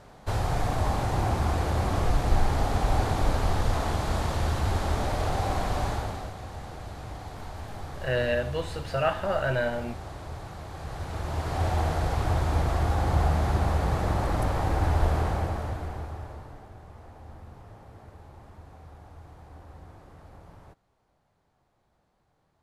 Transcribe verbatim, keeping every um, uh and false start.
أه بص بصراحة أنا